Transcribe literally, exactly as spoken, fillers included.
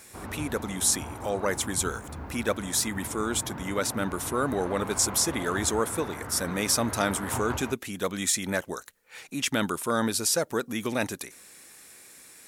P W C, all rights reserved. P W C refers to the U S member firm or one of its subsidiaries or affiliates and may sometimes refer to the P W C network. Each member firm is a separate legal entity.